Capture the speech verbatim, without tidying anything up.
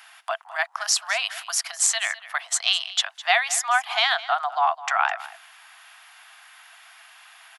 But Reckless Rafe was considered, for his age, a very smart hand on a log drive.